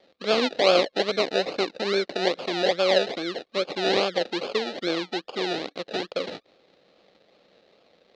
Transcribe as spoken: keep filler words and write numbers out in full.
John Paul evidently sent for me to make some revelations, which now that he sees me, he cannot accomplish.